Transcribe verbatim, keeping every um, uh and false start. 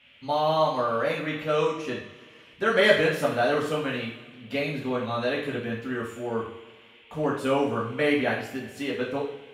mom or angry coach, and there may have been some of that. There were so many games going on that it could have been three or four courts over. Maybe I just didn't see it, but the